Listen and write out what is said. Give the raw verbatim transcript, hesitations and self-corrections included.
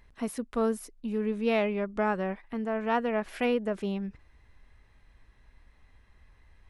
I suppose you revere your brother and are rather afraid of him.